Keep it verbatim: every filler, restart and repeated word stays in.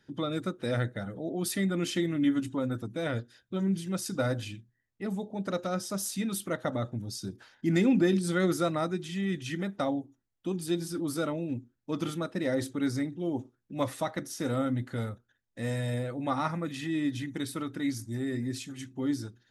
O planeta Terra, cara. Ou, ou se ainda não chega no nível de planeta Terra, pelo menos de uma cidade. Eu vou contratar assassinos para acabar com você. E nenhum deles vai usar nada de, de metal. Todos eles usarão outros materiais, por exemplo, uma faca de cerâmica, é, uma arma de, de impressora três D e esse tipo de coisa.